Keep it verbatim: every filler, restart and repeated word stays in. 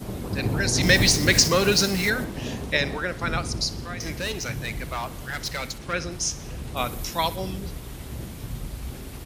And we're going to see maybe some mixed motives in here, and we're going to find out some surprising things, I think, about perhaps God's presence, uh, the problems,